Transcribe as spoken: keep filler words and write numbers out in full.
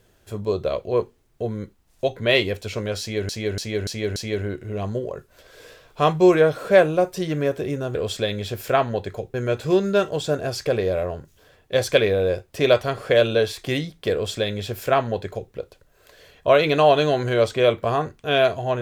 för Buddha och, och, och mig, eftersom jag ser, ser, ser, ser, ser hur, hur han mår. Han börjar skälla tio meter innan och slänger sig framåt i koppel med hunden och sen eskalerar de. Eskalerar det till att han skäller, skriker och slänger sig framåt i kopplet. Jag har ingen aning om hur jag ska hjälpa han. Eh, har ni